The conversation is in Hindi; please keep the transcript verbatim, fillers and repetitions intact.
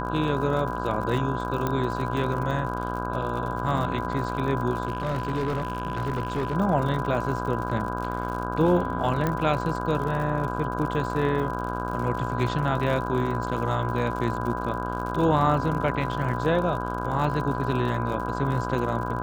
कि अगर आप ज़्यादा यूज़ करोगे, जैसे कि अगर मैं अ, हाँ एक चीज़ के लिए बोल सकता हूँ, जैसे कि अगर हम जैसे बच्चे होते हैं ना ऑनलाइन क्लासेस करते हैं, तो ऑनलाइन क्लासेस कर रहे हैं, फिर कुछ ऐसे नोटिफिकेशन आ गया कोई इंस्टाग्राम का या फेसबुक का, तो वहाँ से उनका टेंशन हट जाएगा, वहाँ से कूद के चले जाएंगे वापस से वो इंस्टाग्राम पे।